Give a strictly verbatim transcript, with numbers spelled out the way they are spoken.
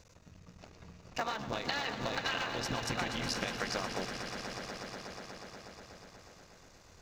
Come on. Like, no. like, there's not a good use of it, for example.